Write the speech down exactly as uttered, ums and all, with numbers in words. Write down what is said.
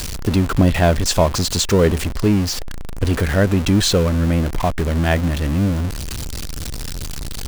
The Duke might have his foxes destroyed if he pleased, but he could hardly do so and remain a popular magnate in England.